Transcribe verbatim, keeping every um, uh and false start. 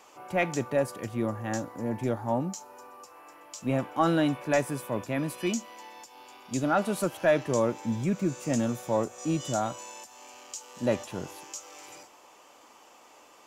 take the test at your, at your home. We have online classes for chemistry. You can also subscribe to our YouTube channel for E T A lectures.